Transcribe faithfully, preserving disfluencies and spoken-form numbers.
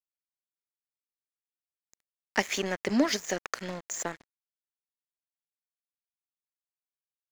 Афина, ты можешь заткнуться?